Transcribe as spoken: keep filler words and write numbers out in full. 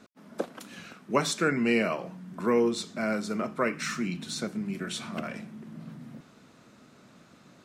Western mayal grows as an upright tree to seven meters high.